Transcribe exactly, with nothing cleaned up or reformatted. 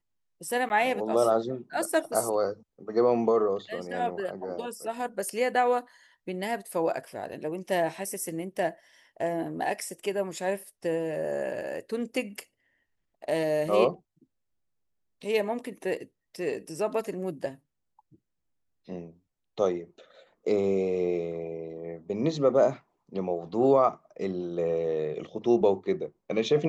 بس انا معايا والله بتأثر العظيم لا، بتأثر في الس... قهوة بجيبها من بره ملهاش أصلا دعوة يعني بموضوع وحاجة السهر، كويسة. بس ليها دعوة بانها بتفوقك فعلا. لو انت حاسس ان انت آه، مأكسد كده ومش عارف ت- تنتج، آه، هي اه. هي ممكن ت- ت- تظبط المود ده. مم. طيب، إيه بالنسبة بقى لموضوع ال- الخطوبة وكده، أنا شايف